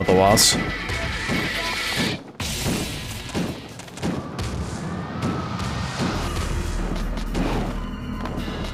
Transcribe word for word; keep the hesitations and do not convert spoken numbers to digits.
otherwise.